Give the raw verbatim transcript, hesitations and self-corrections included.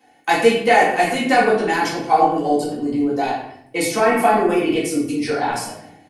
I think that I think that what the Magic will probably ultimately do with that is try and find a way to get some future asset.